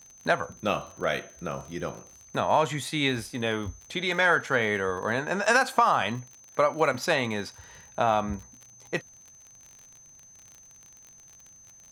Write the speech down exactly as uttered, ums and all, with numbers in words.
Never. No, right. No, you don't. No, all you see is, you know, T D Ameritrade, or, or and, and that's fine. But what I'm saying is, um, it.